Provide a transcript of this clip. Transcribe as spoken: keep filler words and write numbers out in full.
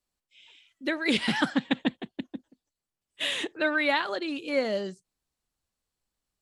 The re- the reality is